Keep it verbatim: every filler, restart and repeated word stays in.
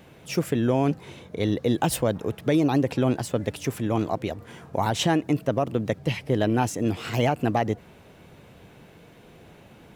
تشوف اللون الأسود وتبين عندك اللون الأسود بدك تشوف اللون الأبيض. وعشان أنت برضو بدك تحكي للناس إنه حياتنا بعد